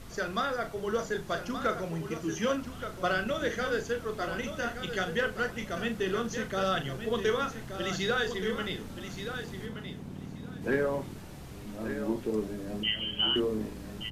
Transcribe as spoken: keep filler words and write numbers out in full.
se Almada, como lo hace el Pachuca como institución, para no dejar de ser protagonista y cambiar prácticamente el once cada año. ¿Cómo te va? Felicidades y bienvenido. Felicidades y bienvenido. Leo, un gusto de